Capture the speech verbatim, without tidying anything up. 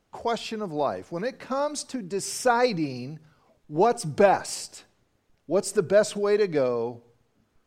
question of life, when it comes to deciding what's best, what's the best way to go,